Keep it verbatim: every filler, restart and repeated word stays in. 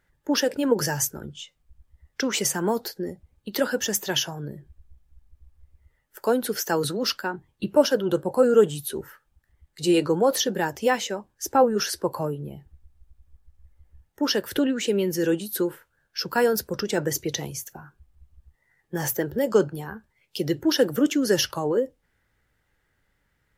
Puszek nie mógł zasnąć. Czuł się samotny i trochę przestraszony. W końcu wstał z łóżka i poszedł do pokoju rodziców, gdzie jego młodszy brat Jasio spał już spokojnie. Puszek wtulił się między rodziców, szukając poczucia bezpieczeństwa. Następnego dnia, kiedy Puszek wrócił ze szkoły,